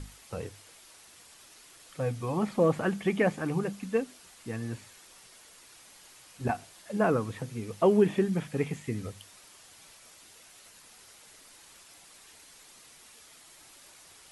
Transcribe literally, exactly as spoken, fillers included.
طيب. طيب بص، هو سؤال تريكي اساله لك كده يعني بس. لا لا لا مش هتجيبه. اول فيلم في تاريخ السينما.